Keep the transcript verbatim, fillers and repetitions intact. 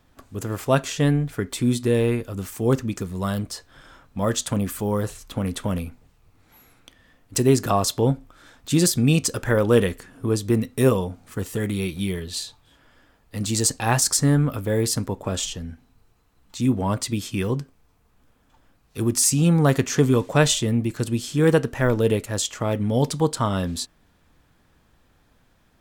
With a reflection for Tuesday of the fourth week of Lent, March twenty-fourth, twenty twenty. In today's Gospel, Jesus meets a paralytic who has been ill for thirty-eight years, and Jesus asks him a very simple question. Do you want to be healed? It would seem like a trivial question because we hear that the paralytic has tried multiple times